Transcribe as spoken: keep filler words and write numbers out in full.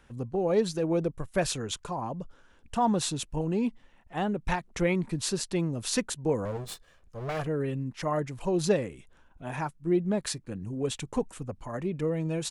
Of the boys, there were the professor's cob, Thomas's pony, and a pack train consisting of six burros, the latter in charge of Jose, a half-breed Mexican who was to cook for the party during their